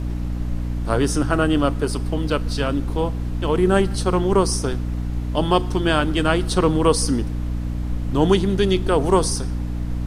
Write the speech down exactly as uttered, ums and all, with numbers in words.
다윗은 하나님 앞에서 폼 잡지 않고 어린아이처럼 울었어요. 엄마 품에 안긴 아이처럼 울었습니다. 너무 힘드니까 울었어요.